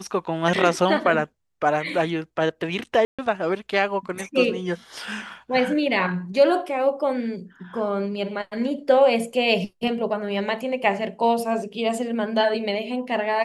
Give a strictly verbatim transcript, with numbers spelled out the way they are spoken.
busco con más razón para, para, ayu- para pedirte ayuda, a ver qué hago con estos Sí, niños. pues mira, yo lo que hago con, con mi hermanito es que, ejemplo, cuando mi mamá tiene que hacer cosas, quiere hacer el mandado y me deja encargada